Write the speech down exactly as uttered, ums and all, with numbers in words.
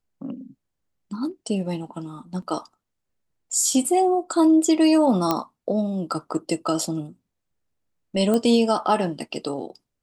うん、なんて言えばいいのかな。なんか、自然を感じるような音楽っていうか、そのメロディーがあるんだけど、